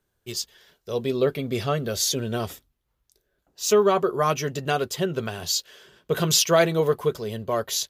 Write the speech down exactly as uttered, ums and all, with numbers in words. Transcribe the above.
They'll be lurking behind us soon enough. Sir Robert Roger did not attend the mass, but comes striding over quickly and barks,